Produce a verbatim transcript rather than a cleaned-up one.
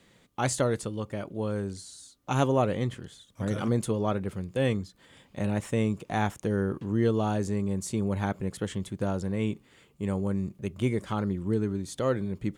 I started to look at was I have a lot of interests, right? Okay. I'm into a lot of different things. And I think after realizing and seeing what happened, especially in two thousand eight, you know, when the gig economy really, really started and people